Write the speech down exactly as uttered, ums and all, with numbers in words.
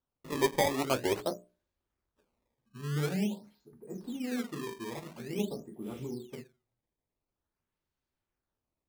¿Se le fue alguna cosa? No, es que no es lo peor. A mí en particular me gusta